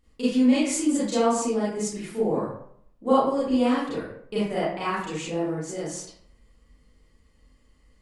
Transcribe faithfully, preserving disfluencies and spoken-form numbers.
If you make scenes of jealousy like this before, what will it be after, if that after should ever exist?